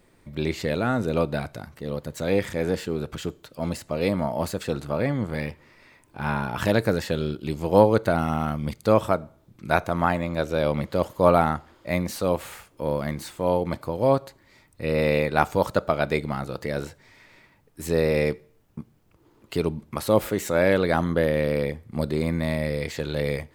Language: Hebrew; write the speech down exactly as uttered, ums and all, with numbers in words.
בלי שאלה, זה לא דאטה. כאילו, אתה צריך איזשהו, זה פשוט או מספרים או אוסף של דברים, והחלק הזה של לברור את ה... מתוך הדאטה מיינינג הזה, או מתוך כל האין סוף או אין ספור מקורות, להפוך את הפרדיגמה הזאת. אז זה, כאילו, בסוף ישראל, גם במודיעין של